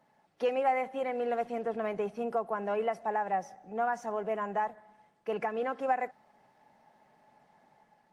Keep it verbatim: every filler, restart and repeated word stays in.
¿Quién me iba a decir en mil novecientos noventa y cinco, cuando oí las palabras "no vas a volver a andar", que el camino que iba a recorrer